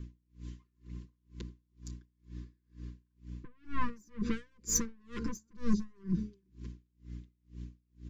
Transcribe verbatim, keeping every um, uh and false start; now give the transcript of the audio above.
называется неострижение.